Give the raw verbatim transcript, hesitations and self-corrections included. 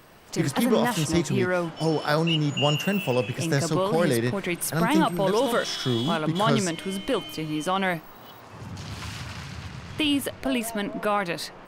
Because people often say to hero. me, oh, I only need one trend follower because in they're Kabul, so correlated. His portrait sprang up all over, while a monument was built in his honour. These policemen guard it,